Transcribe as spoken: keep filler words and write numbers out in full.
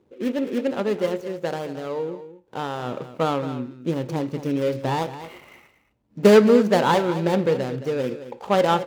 even even other dancers that I know uh, from, you know, ten, fifteen years back, there are moves that I remember them doing quite often